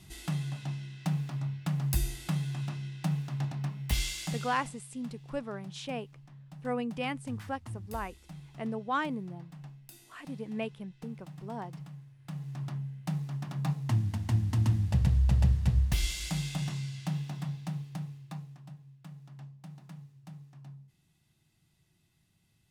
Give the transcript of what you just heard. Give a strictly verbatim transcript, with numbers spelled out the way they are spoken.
The glasses seemed to quiver and shake, throwing dancing flecks of light, and the wine in them, why did it make him think of blood?